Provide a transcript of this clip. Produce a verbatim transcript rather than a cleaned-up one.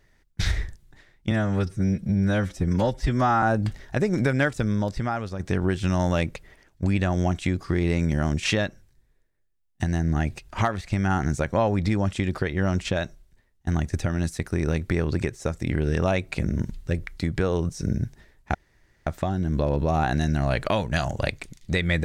you know, with the nerf to multi-mod. I think the nerf to multi-mod was like the original, like, we don't want you creating your own shit. And then like Harvest came out and it's like, oh, we do want you to create your own shit and like deterministically like be able to get stuff that you really like and like do builds and have, have fun and blah, blah, blah. And then they're like, oh no, like they made